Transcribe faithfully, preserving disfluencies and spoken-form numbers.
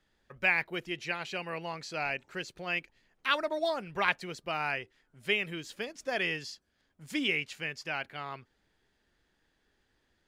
We're back with you, Josh Elmer alongside Chris Plank. Hour number one brought to us by Van Hoos Fence. That is V H fence dot com.